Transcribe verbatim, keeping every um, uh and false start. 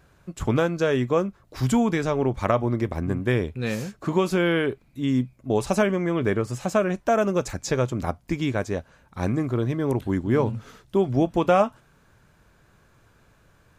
조난자이건 구조 대상으로 바라보는 게 맞는데 네. 그것을 이 뭐 사살 명령을 내려서 사살을 했다라는 것 자체가 좀 납득이 가지 않는 그런 해명으로 보이고요. 음. 또 무엇보다